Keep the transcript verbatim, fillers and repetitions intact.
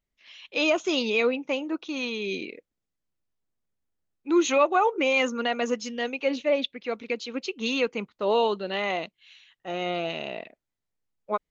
E assim, eu entendo que no jogo é o mesmo, né? Mas a dinâmica é diferente, porque o aplicativo te guia o tempo todo, né? É,